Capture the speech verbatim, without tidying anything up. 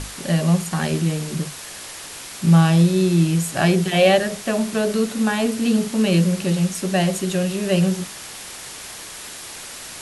é, lançar ele ainda. Mas a ideia era ter um produto mais limpo mesmo, que a gente soubesse de onde vem os